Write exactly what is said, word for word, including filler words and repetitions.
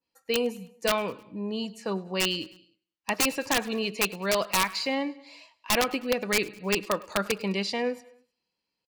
things don't need to wait. I think sometimes we need to take real action. I don't think we have to wait, wait for perfect conditions.